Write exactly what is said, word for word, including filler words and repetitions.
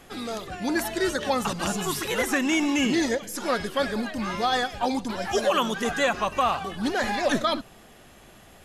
Munisikilize kwanza basi. Tusikilize nini? Ni siko na defend mtu mbaya au mtu mbaya. Uko na mtetea papa. Mimi naelewa kama